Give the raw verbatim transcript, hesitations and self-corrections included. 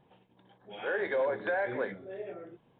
There you go, exactly.